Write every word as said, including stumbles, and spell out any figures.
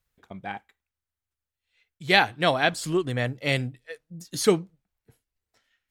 come back. Yeah, no, absolutely, man. And so